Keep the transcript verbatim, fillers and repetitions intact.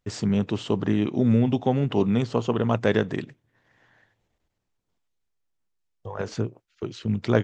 Conhecimento sobre o mundo como um todo, nem só sobre a matéria dele. Então, essa foi, isso foi muito legal.